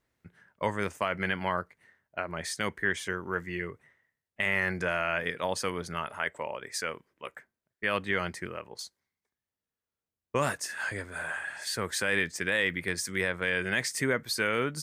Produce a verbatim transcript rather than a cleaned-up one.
over the five minute mark, uh, my Snowpiercer review, and uh, it also was not high quality. So look, I failed you on two levels. But I am uh, so excited today because we have uh, the next two episodes